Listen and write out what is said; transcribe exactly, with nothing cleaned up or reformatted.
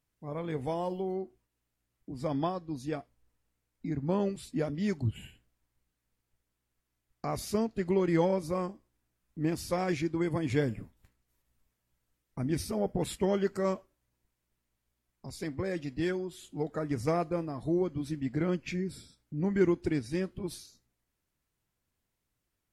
para levá-lo, os amados e a, irmãos e amigos, à santa e gloriosa mensagem do Evangelho. A missão apostólica Assembleia de Deus, localizada na Rua dos Imigrantes, número trezentos